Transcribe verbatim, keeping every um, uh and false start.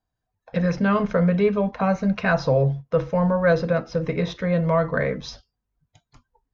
It is known for medieval Pazin Castle, the former residence of the Istrian margraves.